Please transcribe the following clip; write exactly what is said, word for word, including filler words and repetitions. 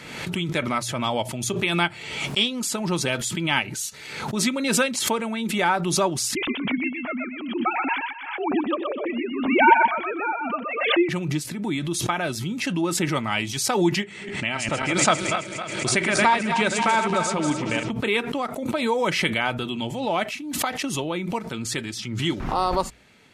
Internacional Afonso Pena, em São José dos Pinhais. Os imunizantes foram enviados ao sejam distribuídos para as vinte e duas regionais de saúde nesta terça-feira. O secretário de Estado da Saúde, Beto Preto, acompanhou a chegada do novo lote e enfatizou a importância deste envio.